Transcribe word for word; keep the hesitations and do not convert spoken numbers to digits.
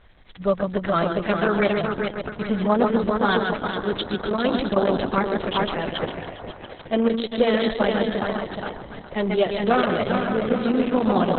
The Book of the Blind was ever written. It is one of the classes which decline to go into artificial capture, and which stands by the side, and yet Darwin, with his usual model,